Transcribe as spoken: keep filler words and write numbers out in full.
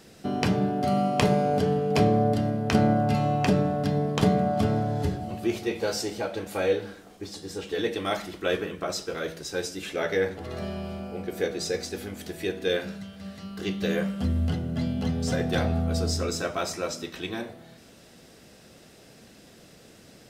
Und wichtig, dass ich habe den Pfeil bis zu dieser Stelle gemacht, ich bleibe im Bassbereich, das heißt, ich schlage ungefähr die sechste, fünfte, vierte, dritte Seite an, also es soll sehr basslastig klingen.